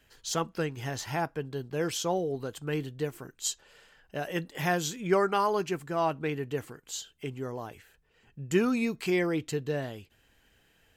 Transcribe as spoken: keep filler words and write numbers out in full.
something has happened in their soul that's made a difference. Uh, it, has your knowledge of God made a difference in your life? Do you carry today